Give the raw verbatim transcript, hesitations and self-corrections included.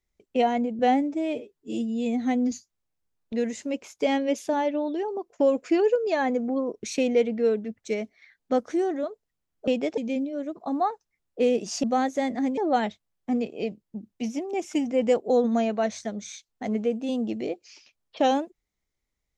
Yani ben de iyi, hani s- görüşmek isteyen vesaire oluyor ama korkuyorum yani bu şeyleri gördükçe. Bakıyorum, şeyde de deniyorum ama e, şey bazen hani var. Hani e, bizim nesilde de olmaya başlamış. Hani dediğin gibi çağın